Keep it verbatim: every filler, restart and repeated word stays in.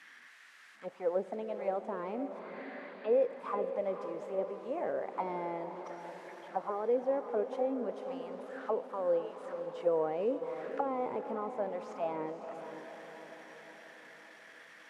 If you're listening in real time, it has been a doozy of a year, and the holidays are approaching, which means hopefully some joy, but I can also understand